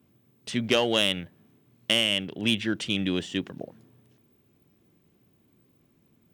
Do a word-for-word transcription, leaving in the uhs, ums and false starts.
to go in and lead your team to a Super Bowl.